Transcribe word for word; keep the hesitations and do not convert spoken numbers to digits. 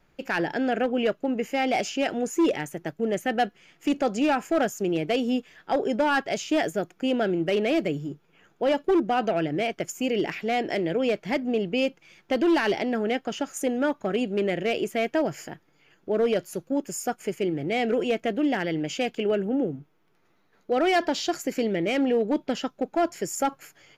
على أن الرجل يقوم بفعل أشياء مسيئة ستكون سبب في تضييع فرص من يديه أو إضاعة أشياء ذات قيمة من بين يديه. ويقول بعض علماء تفسير الأحلام أن رؤية هدم البيت تدل على أن هناك شخص ما قريب من الرائي سيتوفى، ورؤية سقوط السقف في المنام رؤية تدل على المشاكل والهموم، ورؤية الشخص في المنام لوجود تشققات في السقف